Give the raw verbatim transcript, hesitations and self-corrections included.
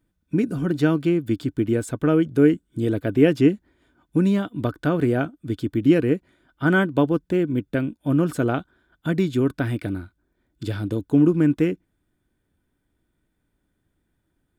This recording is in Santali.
ᱢᱤᱫᱦᱚᱲ ᱡᱟᱣᱜᱮ ᱩᱭᱠᱤᱯᱤᱰᱤᱭᱟ ᱥᱟᱯᱲᱟᱣᱤᱡ ᱫᱚᱭ ᱧᱮᱞ ᱟᱠᱟᱫᱮᱭᱟ ᱡᱮ ᱩᱱᱤᱭᱟᱜ ᱵᱟᱜᱽᱛᱟᱣ ᱨᱮᱭᱟᱜ ᱩᱭᱠᱤᱯᱤᱰᱤᱭᱟ ᱨᱮ ᱟᱱᱟᱴ ᱵᱟᱵᱚᱫᱛᱮ ᱢᱤᱫᱴᱟᱝ ᱚᱱᱚᱞ ᱥᱟᱞᱟᱜ ᱟᱹᱰᱤ ᱡᱚᱲ ᱛᱟᱦᱮᱸ ᱠᱟᱱᱟ, ᱡᱟᱦᱟᱸ ᱫᱚ ᱠᱩᱢᱲᱩ ᱢᱮᱱᱛᱮ